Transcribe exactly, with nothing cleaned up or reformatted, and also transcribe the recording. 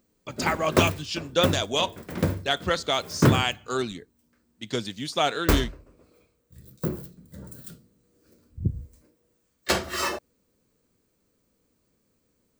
But Tyrod Dawson shouldn't have done that. Well, Dak Prescott slide earlier. Because if you slide earlier,